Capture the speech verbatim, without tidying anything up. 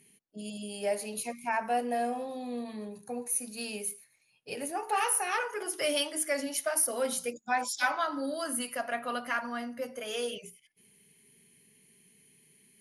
E a gente acaba não, como que se diz? Eles não passaram pelos perrengues que a gente passou, de ter que baixar uma música para colocar no M P três.